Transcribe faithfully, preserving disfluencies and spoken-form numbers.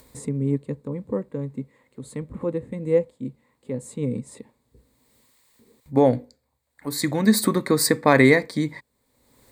esse meio que é tão importante, que eu sempre vou defender aqui, que é a ciência. Bom, o segundo estudo que eu separei aqui